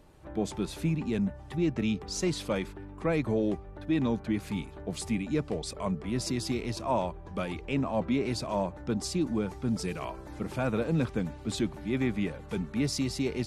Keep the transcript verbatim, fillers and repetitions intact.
Posbus vier een twee drie ses vyf Craig Hall twee nul twee vier of stuur 'n e-pos aan b c c s a by n a b s a punt co punt z a. Vir verdere inligting besoek w w w punt b c c s